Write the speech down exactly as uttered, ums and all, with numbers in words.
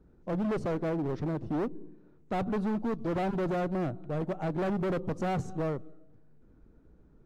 अघिल्लो सरकारको घोषणा थियो ताप्लेजुङको दोभान बजारमा भएको आगलागीबाट पचास घर